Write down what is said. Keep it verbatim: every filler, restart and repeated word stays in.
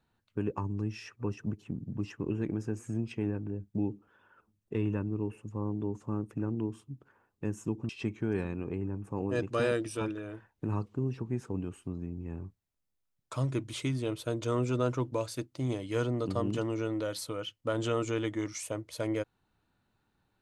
Böyle anlayış, baş, baş, özellikle mesela sizin şeylerde bu eylemler olsun falan da o falan filan da olsun. Yani sizi okuyunca çekiyor yani o eylem falan. O, Evet, bayağı güzel hak, ya. yani hakkınızı çok iyi savunuyorsunuz diyeyim ya. Kanka bir şey diyeceğim. Sen Can Hoca'dan çok bahsettin ya. Yarın da Hı tam hı. Can Hoca'nın dersi var. Ben Can Hoca ile görüşsem. Sen gel.